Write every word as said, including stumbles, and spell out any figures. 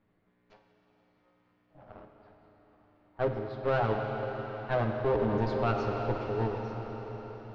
How to describe how important this class of culture is.